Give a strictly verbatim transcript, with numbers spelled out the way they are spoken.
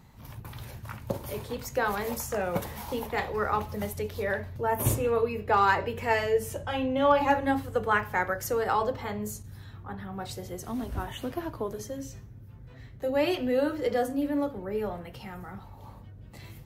It keeps going, so I think that we're optimistic here. Let's see what we've got, because I know I have enough of the black fabric, so it all depends on how much this is. Oh my gosh, look at how cool this is. The way it moves, it doesn't even look real in the camera.